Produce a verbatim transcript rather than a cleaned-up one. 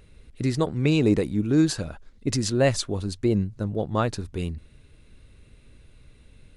It is not merely that you lose her, it is less what has been than what might have been.